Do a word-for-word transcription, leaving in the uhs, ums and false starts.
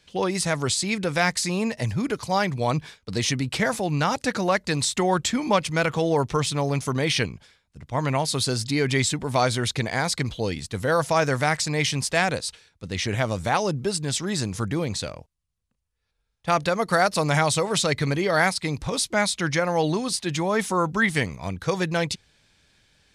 Employees have received a vaccine and who declined one, but they should be careful not to collect and store too much medical or personal information. The department also says D O J supervisors can ask employees to verify their vaccination status, but they should have a valid business reason for doing so. Top Democrats on the House Oversight Committee are asking Postmaster General Louis DeJoy for a briefing on COVID nineteen.